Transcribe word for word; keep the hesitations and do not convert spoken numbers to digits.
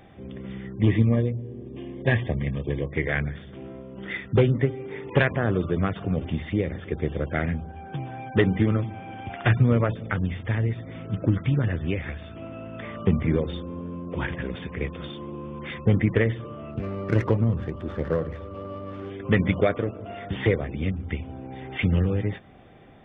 diecinueve. Gasta menos de lo que ganas. veinte. Trata a los demás como quisieras que te trataran. veintiuno. Haz nuevas amistades y cultiva las viejas. veintidós. Guarda los secretos. veintitrés. Reconoce tus errores. veinticuatro. Sé valiente. Si no lo eres,